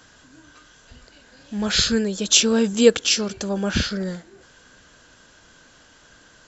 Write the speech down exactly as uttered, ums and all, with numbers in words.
машина я человек чертова машина